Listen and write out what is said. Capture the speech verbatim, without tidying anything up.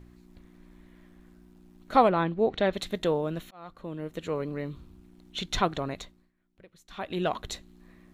Coraline walked over to the door in the far corner of the drawing-room. She tugged on it, but it was tightly locked.